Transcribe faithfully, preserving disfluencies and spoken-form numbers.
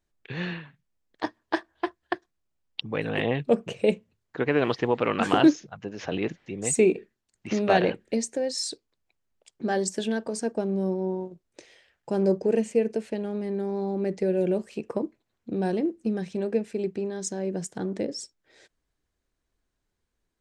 Bueno, eh. Ok. Creo que tenemos tiempo para una más antes de salir. Dime, Sí, dispara. vale. Esto es, vale, esto es una cosa cuando, cuando ocurre cierto fenómeno meteorológico, ¿vale? Imagino que en Filipinas hay bastantes.